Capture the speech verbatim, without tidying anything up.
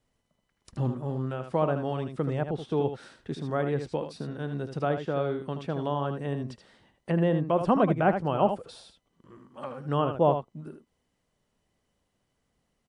on, on uh, Friday morning from the Apple Store, do some radio spots and, and the Today Show on Channel nine. And, and then by the time I get back to my office, uh, nine o'clock,